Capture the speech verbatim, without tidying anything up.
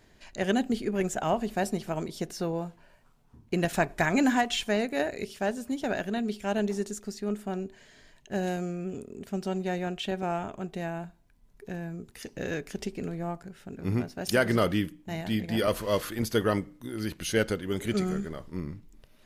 Erinnert mich übrigens auch, ich weiß nicht, warum ich jetzt so in der Vergangenheit schwelge, ich weiß es nicht, aber erinnert mich gerade an diese Diskussion von, ähm, von Sonja Joncheva und der ähm, äh, Kritik in New York von irgendwas. Mhm. Weißt ja, du, genau, die, naja, die, die auf, auf Instagram sich beschwert hat über einen Kritiker, mhm. genau. Mhm.